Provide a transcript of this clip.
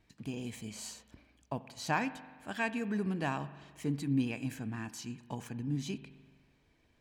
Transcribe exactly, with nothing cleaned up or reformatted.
Davis. Op de site van Radio Bloemendaal vindt u meer informatie over de muziek.